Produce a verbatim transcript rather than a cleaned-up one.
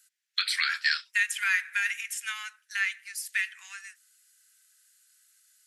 That's right, yeah. That's right, but it's not like you spend all the